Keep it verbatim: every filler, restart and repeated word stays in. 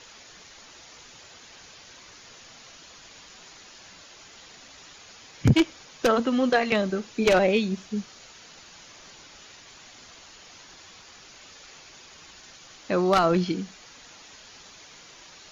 Todo mundo olhando. Pior é isso. É o auge.